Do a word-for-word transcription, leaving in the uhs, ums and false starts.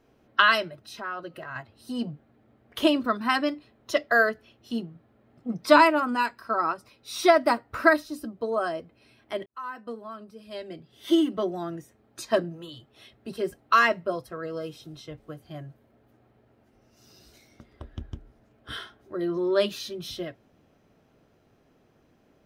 I am a child of God. He came from heaven to earth. He died on that cross, shed that precious blood, and I belong to him and he belongs to me because I built a relationship with him. Relationship.